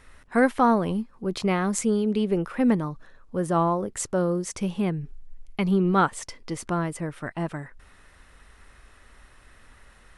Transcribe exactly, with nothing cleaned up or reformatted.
Her folly, which now seemed even criminal, was all exposed to him, and he must despise her forever.